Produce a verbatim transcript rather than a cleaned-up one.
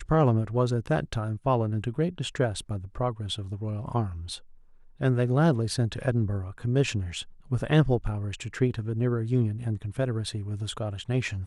Parliament was at that time fallen into great distress by the progress of the royal arms, and they gladly sent to Edinburgh commissioners with ample powers to treat of a nearer union and confederacy with the Scottish nation,